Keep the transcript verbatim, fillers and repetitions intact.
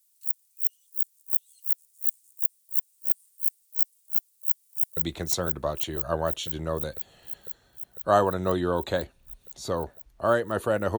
Be concerned about you. I want you to know that, or I want to know you're okay. So, all right, my friend, I hope